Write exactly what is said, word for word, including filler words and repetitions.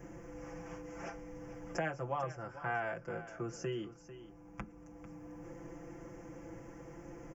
That was hard to see.